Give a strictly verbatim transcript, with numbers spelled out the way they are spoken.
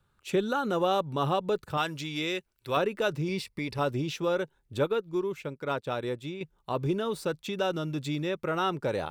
છેલ્લા નવાબ મહાબતખાનજીએ, દ્વારિકાધીશ પીઠાધીશ્વર જગતગુરુ શંકરાચાર્યજી, અભિનવ સચ્ચિદાનંદજીને પ્રણામ કર્યા.